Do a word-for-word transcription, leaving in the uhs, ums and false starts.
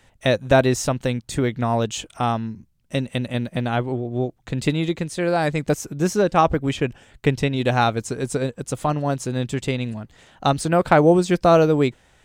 uh, that is something to acknowledge. Um, and, and, and, and I will, will continue to consider that. I think that's this is a topic we should continue to have. It's a, it's a, it's a fun one. It's an entertaining one. Um, so no, Kai, what was your thought of the week?